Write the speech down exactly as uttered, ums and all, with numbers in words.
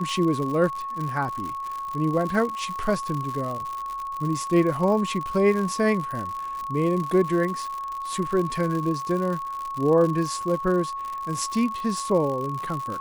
she was alert and happy. When he went out, she pressed him to go. When he stayed at home, she played and sang for him, made him good drinks, superintended his dinner, warmed his slippers, and steeped his soul in comfort.